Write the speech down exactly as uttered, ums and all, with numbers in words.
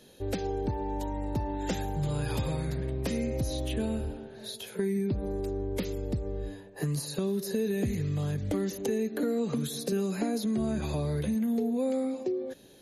My heart beats just for you. And so today, my birthday girl who still has my heart in a whirl.